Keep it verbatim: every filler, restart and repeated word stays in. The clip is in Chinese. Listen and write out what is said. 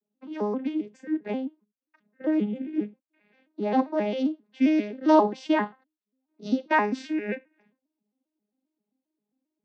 有日之悲，论语颜回居陋巷，以待食。